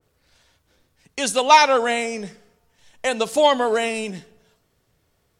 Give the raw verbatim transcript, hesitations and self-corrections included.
is the latter rain and the former rain